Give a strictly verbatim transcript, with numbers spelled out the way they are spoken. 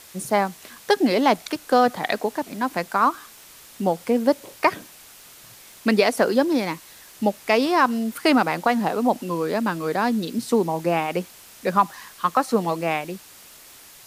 Sao? Tức nghĩa là cái cơ thể của các bạn nó phải có một cái vết cắt. Mình giả sử giống như vậy nè, một cái um, khi mà bạn quan hệ với một người á, mà người đó nhiễm xùi màu gà đi, được không? Họ có xùi màu gà đi,